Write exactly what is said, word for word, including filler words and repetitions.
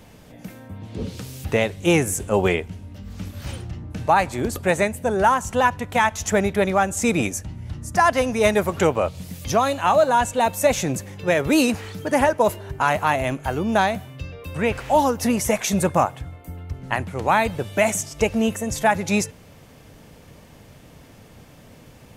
There is a way. Byju's presents the Last Lap to Catch twenty twenty-one series, starting the end of October. Join our Last Lap sessions, where we, with the help of I I M alumni, break all three sections apart and provide the best techniques and strategies